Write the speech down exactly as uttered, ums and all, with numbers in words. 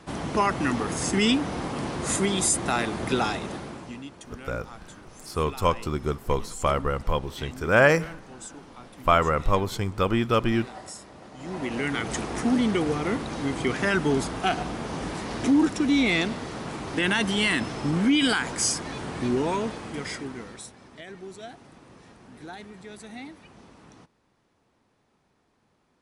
Part number three, freestyle glide. You need to learn that. How to so talk to the good folks of Firebrand Publishing today. Firebrand Publishing, w w w. You will learn how to pull in the water with your elbows up. Pull to the end, then at the end, relax. Roll your shoulders. Elbows up, glide with the other hand.